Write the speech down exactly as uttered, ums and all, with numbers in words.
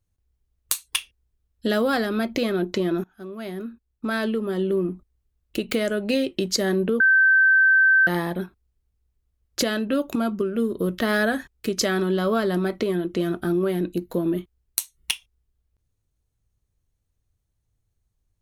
Lawala matino tino angwen ma alum alum kiketogi i canduk otara, canduk ma bulu otara kicano lawala matino tino angwen i kome.